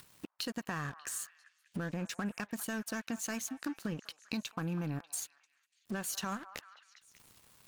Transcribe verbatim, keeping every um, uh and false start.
To the facts. Murder in twenty episodes are concise and complete in twenty minutes. Less talk,